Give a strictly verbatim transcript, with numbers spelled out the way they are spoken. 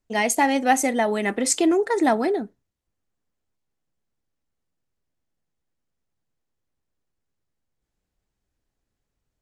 Venga, esta vez va a ser la buena, pero es que nunca es la buena.